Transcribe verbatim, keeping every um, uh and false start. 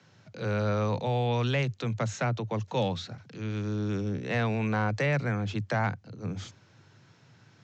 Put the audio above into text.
Uh, ho letto in passato qualcosa, uh, è una terra, è una città uh,